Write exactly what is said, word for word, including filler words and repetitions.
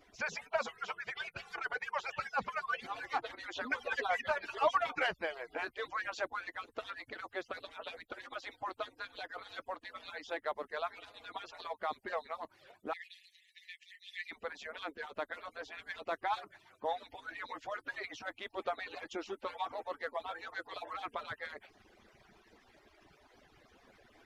Se sienta sobre su bicicleta, repetimos, está en la zona de la uno trece. El triunfo ya se puede cantar y creo que esta es la victoria más importante de la carrera deportiva de la Iseca, porque la ha ganado además a lo campeón, ¿no? La impresionante, atacar donde se debe atacar, con un poderío muy fuerte, y su equipo también le ha hecho su trabajo, porque cuando había que colaborar para que